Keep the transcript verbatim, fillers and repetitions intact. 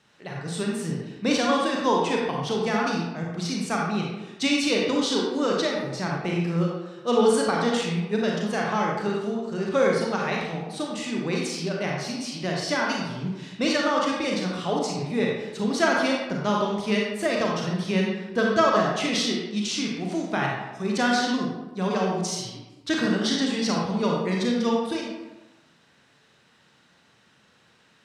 两个孙子没想到最后却饱受压力而不幸丧命，这一切都是乌俄战火下的悲歌。俄罗斯把这群原本住在哈尔科夫和赫尔松的孩童送去为期两星期的夏令营，没想到却变成好几个月，从夏天等到冬天，再到春天，等到的却是一去不复返，回家之路遥遥无期。这可能是这群小朋友人生中最